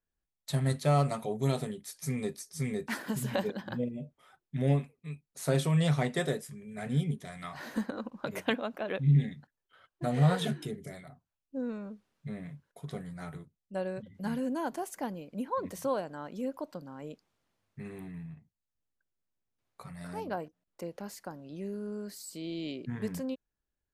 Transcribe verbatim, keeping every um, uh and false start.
ちゃめちゃなんかオブラートに包んで包んで包そんで、うやな。もう、もう、最初に入ってたやつ何みたいな。わかるわかる。うん。何の話だっけみたいな、うん。うん、ことになる。なる、なるな。確かに。日本ってうん。そうやな。言うことない。うん。かね。海外って確かに言うし、うん。別に